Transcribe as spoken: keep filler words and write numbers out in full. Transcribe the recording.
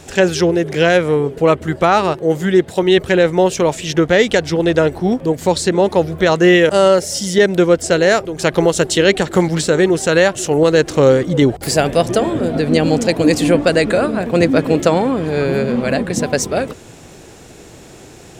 treize journées de grève pour la plupart, ont vu les premiers prélèvements sur leur fiche de paye, quatre journées d'un coup. Donc forcément, quand vous perdez un sixième de votre salaire, donc ça commence à tirer, car comme vous le savez, nos salaires sont loin d'être idéaux. C'est important de venir montrer qu'on n'est toujours pas d'accord, qu'on n'est pas content, euh, voilà, que ça passe pas.